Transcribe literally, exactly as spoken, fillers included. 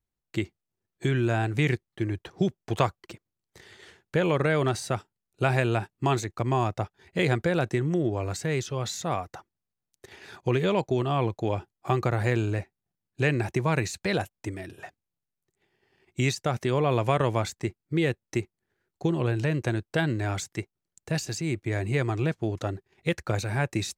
takki, yllään virttynyt hupputakki. Pellon reunassa, lähellä mansikkamaata, eihän pelätin muualla seisoa saata. Oli elokuun alkua, ankara helle, lennähti varis pelättimelle. Istahti olalla varovasti, mietti, kun olen lentänyt tänne asti, tässä siipiäin hieman lepuutan, etkaisa hätist,